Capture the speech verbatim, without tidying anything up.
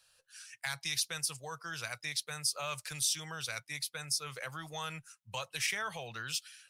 at the expense of workers, at the expense of consumers, at the expense of everyone but the shareholders.